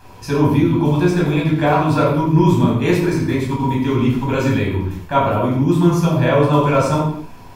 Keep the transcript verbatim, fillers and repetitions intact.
ser ouvido como testemunha de Carlos Arthur Nussmann, ex-presidente do Comitê Olímpico Brasileiro. Cabral e Nussmann são réus na Operação